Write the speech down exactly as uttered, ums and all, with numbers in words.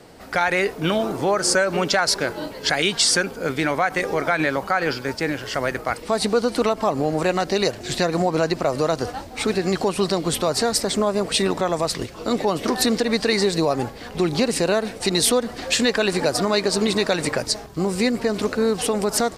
care nu vor să muncească. Și aici sunt vinovate organele locale, județene și așa mai departe. Face bătături la palmă, omul vrea în atelier și șteargă mobila de praf, doar atât. Și uite, ne consultăm cu situația asta și nu avem cu cine lucra la Vaslui. În construcție îmi trebuie treizeci de oameni, dulgheri, ferari, finisori și necalificați. Nu mai găsim nici necalificați. Nu vin pentru că s-au învățat